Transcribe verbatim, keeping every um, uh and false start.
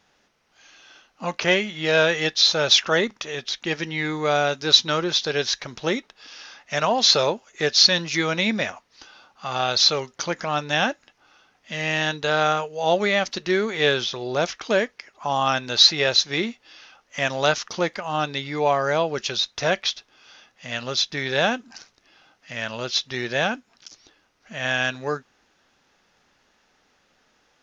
Okay, yeah, it's uh, scraped. It's given you uh, this notice that it's complete, and also it sends you an email. Uh, so click on that, and uh, all we have to do is left click on the C S V and left click on the U R L, which is text, and let's do that, and let's do that, and we're